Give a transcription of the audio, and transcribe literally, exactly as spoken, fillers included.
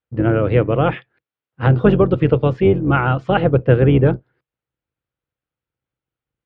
لو هي براح. هنخش برضو في تفاصيل مع صاحب التغريدة